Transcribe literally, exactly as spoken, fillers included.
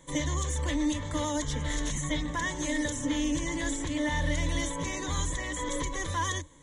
Seduzco en mi coche, que se empañen los vidrios y la regles que goces si te falta.